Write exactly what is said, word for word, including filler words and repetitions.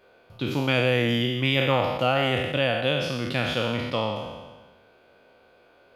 Du får med dig mer data i ett bräde som du kanske har nytta av